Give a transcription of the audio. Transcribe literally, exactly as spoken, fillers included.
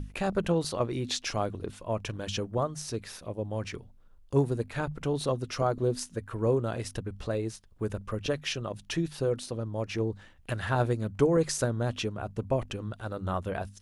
Capitals of each triglyph are to measure one-sixth of a module. Over the capitals of the triglyphs, the corona is to be placed with a projection of two-thirds of a module and having a Doric cymatium at the bottom and another at the